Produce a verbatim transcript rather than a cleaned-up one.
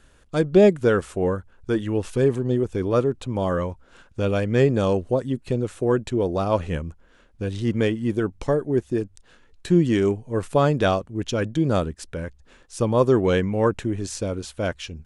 I beg, therefore, that you will favor me with a letter tomorrow, that I may know what you can afford to allow him, that he may either part with it to you or find out, which I do not expect, some other way more to his satisfaction.